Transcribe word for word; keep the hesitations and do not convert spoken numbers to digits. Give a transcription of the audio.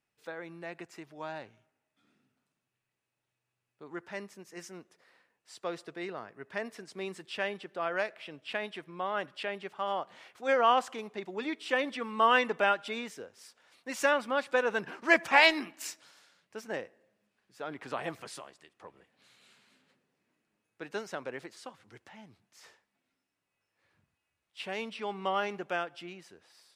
very negative way. But repentance isn't supposed to be like. Repentance means a change of direction, change of mind, a change of heart. If we're asking people, will you change your mind about Jesus? This sounds much better than repent, doesn't it? It's only because I emphasized it, probably. But it doesn't sound better if it's soft. Repent. Change your mind about Jesus.